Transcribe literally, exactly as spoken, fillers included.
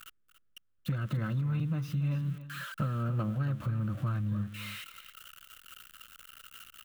对啊，对啊，因为那些呃老外朋友的话，你